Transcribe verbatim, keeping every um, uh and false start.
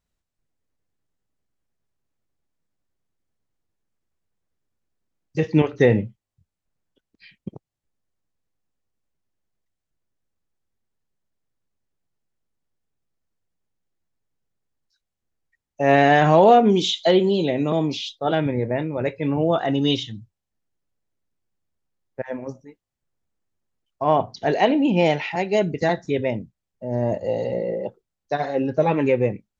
ديث نوت تاني. آه هو مش انمي لان هو مش طالع من اليابان، ولكن هو انيميشن. فاهم قصدي؟ اه الانمي هي الحاجه بتاعت اليابان. آه آه بتاع اللي طالعه من اليابان.